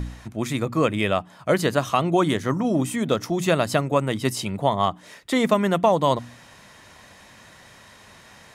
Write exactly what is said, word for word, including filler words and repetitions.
不是一个个例了，而且在韩国也是陆续的出现了相关的一些情况啊。这一方面的报道呢